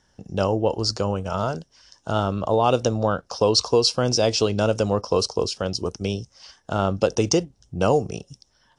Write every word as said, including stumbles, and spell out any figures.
know what was going on. Um, a lot of them weren't close, close friends. Actually, none of them were close, close friends with me. Um, but they did know me.